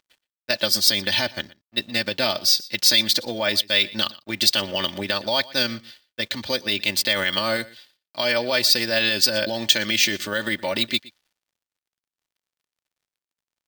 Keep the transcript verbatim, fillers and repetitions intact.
that doesn't seem to happen. It never does. It seems to always be, no, we just don't want them. We don't like them. They're completely against our M O. I always see that as a long-term issue for everybody.